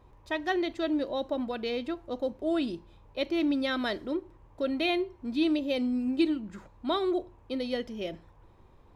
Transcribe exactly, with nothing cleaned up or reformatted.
caggal nde codmi o pom boɗejo oko ɓooyi ete mi ñaman ɗum ko nden jimi hen gilju mangu ina yalti hen